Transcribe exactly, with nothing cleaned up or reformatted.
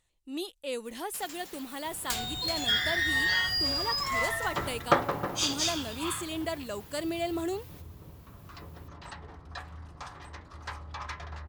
मी एवढं सगळं तुम्हाला सांगितल्यानंतरही तुम्हाला खरंच वाटतंय का तुम्हाला नवीन सिलिंडर लवकर मिळेल म्हणून?